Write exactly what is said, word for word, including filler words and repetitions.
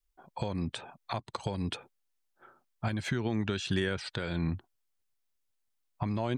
und Abgrund. Eine Führung durch Leerstellen. Am